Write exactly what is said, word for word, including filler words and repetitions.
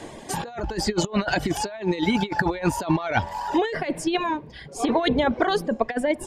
Старта сезона официальной лиги КВН «Самара». Мы хотим сегодня просто показать